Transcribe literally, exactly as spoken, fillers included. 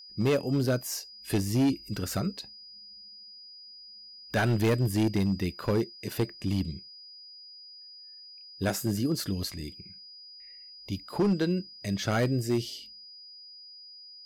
mehr Umsatz für Sie interessant? Dann werden Sie den Decoy-Effekt lieben. Lassen Sie uns loslegen. Die Kunden entscheiden sich